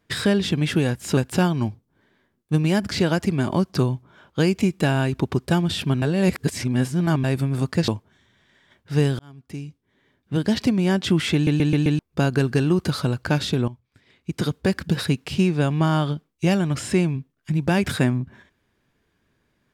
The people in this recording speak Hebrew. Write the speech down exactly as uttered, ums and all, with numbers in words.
החל שמישהו יעצור, עצרנו. ומיד כשירדתי מהאוטו, ראיתי את ההיפופוטם השמנלק גסי מהזונה עליי ומבקש לו. והרמתי, והרגשתי מיד שהוא שלי בגלגלות החלקה שלו. התרפק בחיקי ואמר, יאללה נוסעים, אני בא איתכם.